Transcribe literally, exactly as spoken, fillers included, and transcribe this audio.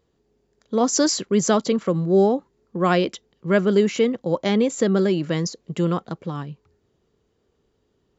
losses resulting from war, riot, revolution or any similar events do not apply